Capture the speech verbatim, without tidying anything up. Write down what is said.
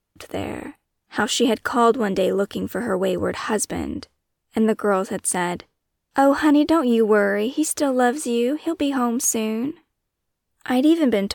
there, how she had called one day looking for her wayward husband, and the girls had said, "Oh, honey, don't you worry. He still loves you. He'll be home soon." I'd even been